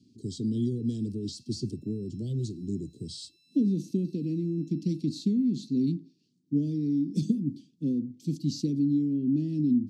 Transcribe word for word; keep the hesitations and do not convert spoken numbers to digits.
Because, I mean, you're a man of very specific words. Why was it ludicrous? Well, the thought that anyone could take it seriously. Why a fifty-seven-year-old man in